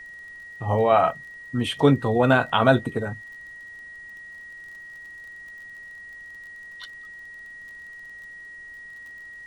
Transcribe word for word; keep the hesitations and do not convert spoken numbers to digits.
هو مش كنت، هو انا عملت كده.